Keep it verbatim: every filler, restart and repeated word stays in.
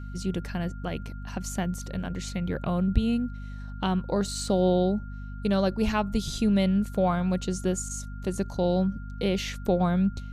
you to kind of like have sensed and understand your own being, um, or soul. You know, like we have the human form, which is this physical-ish form,